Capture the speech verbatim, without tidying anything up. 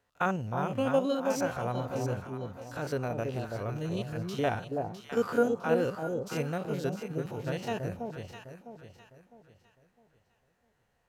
आं माब्लाबाबो आसा खालामाखैमोन खाजोना दाखिल खालामनायनि खान्थिया गोख्रों आरो जेंनाफोरजों बुंफबनाय जागोन।